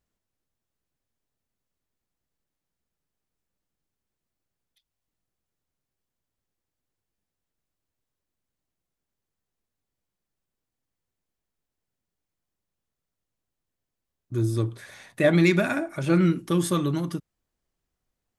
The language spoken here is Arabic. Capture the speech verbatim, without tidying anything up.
بالظبط. تعمل ايه بقى عشان توصل لنقطة